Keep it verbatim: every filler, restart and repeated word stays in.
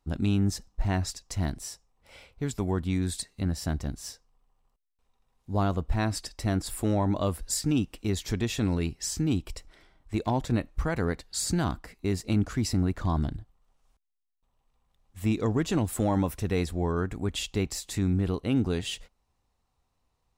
That means past tense. Here's the word used in a sentence. While the past tense form of sneak is traditionally sneaked, the alternate preterite snuck is increasingly common. The original form of today's word, which dates to Middle English,